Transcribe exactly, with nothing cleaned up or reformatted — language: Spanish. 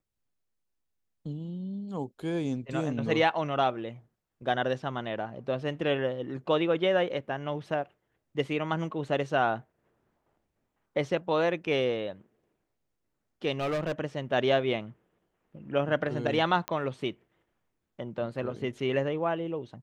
Mm, ok, Si no, no entiendo. sería honorable ganar de esa manera. Entonces, entre el, el código Jedi está no usar, decidieron más nunca usar esa, ese poder que, que no los representaría bien. Los Ok, representaría más con los Sith. Entonces, los ok. Sith sí les da igual y lo usan.